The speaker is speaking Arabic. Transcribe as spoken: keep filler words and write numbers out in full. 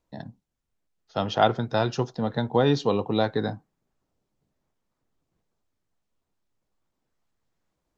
يعني. فمش عارف انت هل شفت مكان كويس ولا كلها كده؟